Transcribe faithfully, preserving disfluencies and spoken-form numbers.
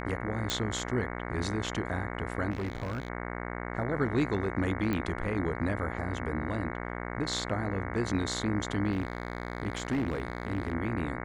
Yet why so strict? Is this to act a friendly part? However legal it may be to pay what never has been lent, this style of business seems to me extremely inconvenient.